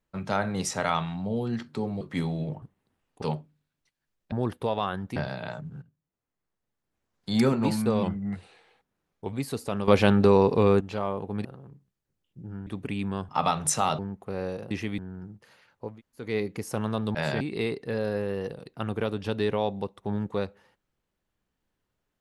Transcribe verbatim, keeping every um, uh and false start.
cinquanta anni sarà molto mo- più... Molto avanti. Ehm, io Ho non visto, mi... ho visto stanno facendo eh, già, come mm, tu prima, avanzato. comunque dicevi, mm, ho visto che, che stanno andando molto Eh, e eh, hanno creato già dei robot comunque